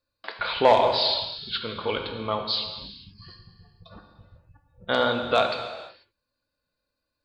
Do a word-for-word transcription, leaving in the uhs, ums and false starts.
class. I'm just going to call it mouse. And that